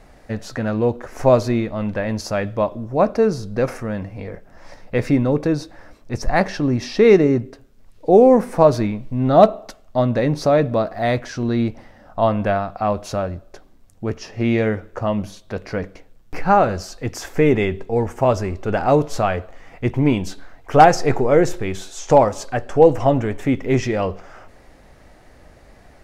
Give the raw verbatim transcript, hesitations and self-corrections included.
it's gonna look fuzzy on the inside. But what is different here? If you notice, it's actually shaded or fuzzy, not on the inside, but actually on the outside, which here comes the trick. Because it's faded or fuzzy to the outside, it means Class Eco Aerospace starts at twelve hundred feet A G L